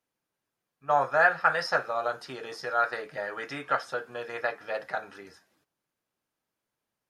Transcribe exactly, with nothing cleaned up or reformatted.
Nofel hanesyddol anturus i'r arddegau, wedi'i gosod yn y ddeuddegfed ganrif.